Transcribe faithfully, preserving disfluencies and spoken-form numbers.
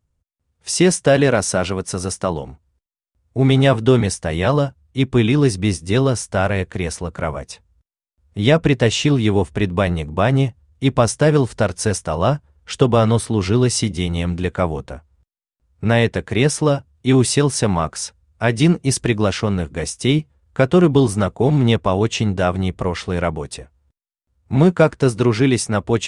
Все стали рассаживаться за столом. У меня в доме стояло и пылилось без дела старое кресло-кровать. Я притащил его в предбанник бани и поставил в торце стола, чтобы оно служило сиденьем для кого-то. На это кресло и уселся Макс, один из приглашенных гостей, который был знаком мне по очень давней прошлой работе. Мы как-то сдружились на почве